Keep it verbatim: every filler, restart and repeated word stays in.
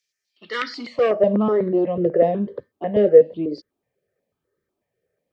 Darcy saw them lying there on the ground, and now they're freezing.